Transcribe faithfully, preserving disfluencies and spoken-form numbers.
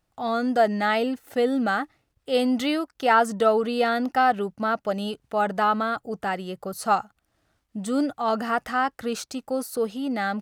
on the Nile फिल्ममा Andrew क्याचडौरियानका रूपमा पनि पर्दामा उतारिएको छ, जुन अगाथा क्रिस्टीको सोही नाम